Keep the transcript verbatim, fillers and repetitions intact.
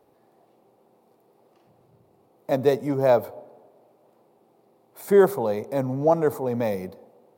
and that you have fearfully and wonderfully made